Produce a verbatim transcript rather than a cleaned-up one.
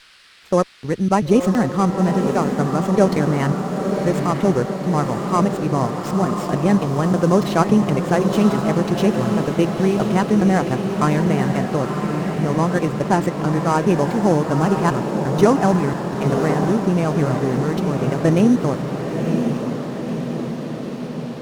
Thor, written by Jason and complemented with art from Russell Goetterman. This October, Marvel Comics evolves once again in one of the most shocking and exciting changes ever to shape one of the big three of Captain America, Iron Man and Thor. No longer is the classic underdog able to hold the mighty hammer, Jor-El and a brand new female hero who emerged worthy of the name Thor.